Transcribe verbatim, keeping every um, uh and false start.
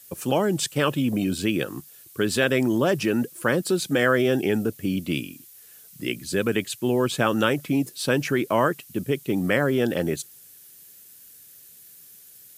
a Florence County museum presenting legend Francis Marion in the P D. The exhibit explores how nineteenth century art depicting Marion and his